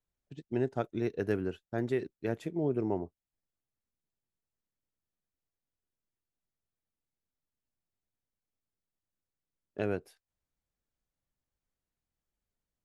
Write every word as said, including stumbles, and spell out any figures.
ritmini taklit edebilir. Sence gerçek mi uydurma mı? Evet.